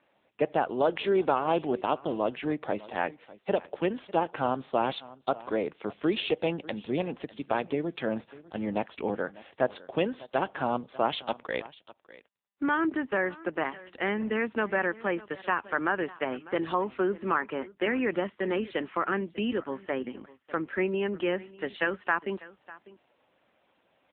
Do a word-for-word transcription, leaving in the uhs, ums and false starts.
Get that luxury vibe without the luxury price tag. Hit up quince.com slash upgrade for free shipping and three sixty-five day returns on your next order. That's quince.com slash upgrade. Mom deserves the best, and there's no better place to shop for Mother's Day than Whole Foods Market. They're your destination for unbeatable savings, from premium gifts to show-stopping